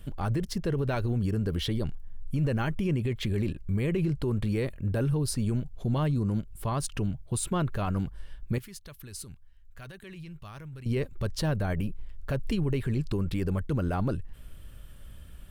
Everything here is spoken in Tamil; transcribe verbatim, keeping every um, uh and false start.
அதிர்ச்சி தருவதாகவும் இருந்த விஷயம், இந்த நாட்டிய நிகழ்ச்சிகளில் மேடையில் தோன்றிய டல்ஹௌசியும் ஹுமாயூனும் ஃபாஸ்டும் உஸ்மான் கானும் மெஃபிஸ்டஃப்லெஸும் கதகளியின் பாரம்பரிய பச்சா தாடி கத்தி உடைகளில் தோன்றியது மட்டுமல்லாமல்